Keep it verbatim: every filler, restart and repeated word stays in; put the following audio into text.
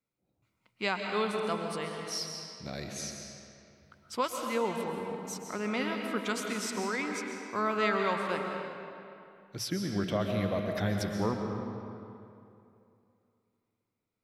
Yeah, go with the double Xanax. Nice. So what's the deal with Vorpals? Are they made up for just these stories, or are they a real thing? Assuming we're talking about the kinds of worm...